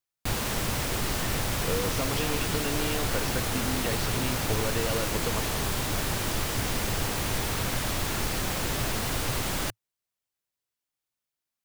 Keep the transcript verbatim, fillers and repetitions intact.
Samozřejmě, že to není perspektivní, dají se do něj pohledy, ale potom až